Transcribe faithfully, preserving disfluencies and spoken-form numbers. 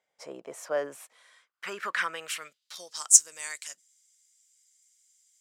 This was people coming from poor parts of America